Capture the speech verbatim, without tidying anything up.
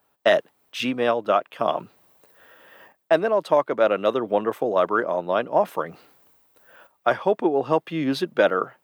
at gmail dot com. And then I'll talk about another wonderful library online offering. I hope it will help you use it better